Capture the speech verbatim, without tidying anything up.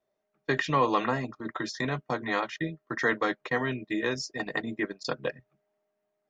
Fictional alumni include Christina Pagliacci, portrayed by Cameron Diaz in "Any Given Sunday".